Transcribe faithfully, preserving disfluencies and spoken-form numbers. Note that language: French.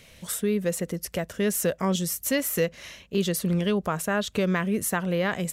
poursuivre cette éducatrice en justice. Et je soulignerai au passage que Marie Sarléa